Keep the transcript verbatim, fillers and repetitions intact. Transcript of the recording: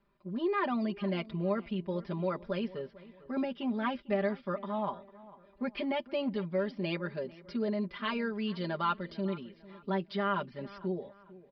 We not only connect more people to more places, we're making life better for all. We're connecting diverse neighborhoods to an entire region of opportunities like jobs and school.